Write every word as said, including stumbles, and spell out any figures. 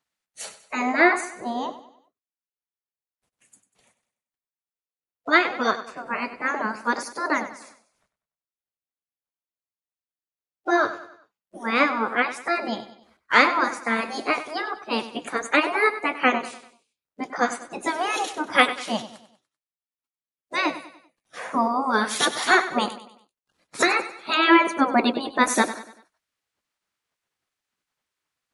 And lastly, whiteboard to write down notes for the students. Well, where will I study? I will study at U K because I love the country, because it's a really cool country with cool workshop at me. My parents will really be awesome.